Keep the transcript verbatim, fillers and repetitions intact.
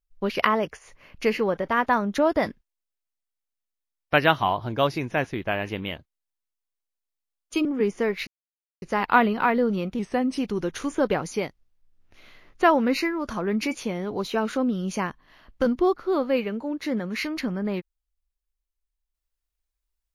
我是 Alex， 这是我的搭档 Jordan。大家好，很高兴再次与大家见面。Jing Research 在二零二六年第三季度的出色表现。在我们深入讨论之前，我需要说明一下，本播客为人工智能生成的内容。